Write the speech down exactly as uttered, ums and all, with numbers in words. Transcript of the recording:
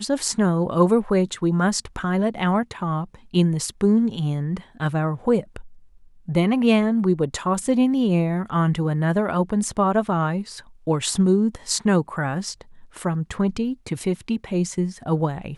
of snow over which we must pilot our top in the spoon end of our whip. Then again we would toss it in the air onto another open spot of ice or smooth snow crust from twenty to fifty paces away.